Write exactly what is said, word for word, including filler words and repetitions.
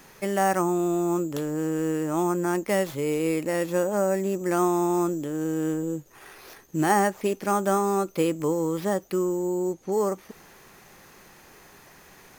La ronde, en un café, la jolie blonde, ma fille, prends dans tes beaux atouts pour